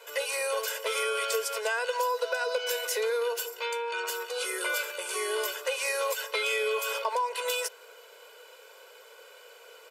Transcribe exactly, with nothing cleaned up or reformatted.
You, you, you're just an animal developed into you, you, you, you, a monkey needs